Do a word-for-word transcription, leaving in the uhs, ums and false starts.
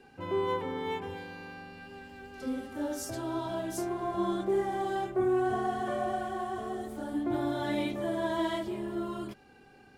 Did the stars hold their breath the night that you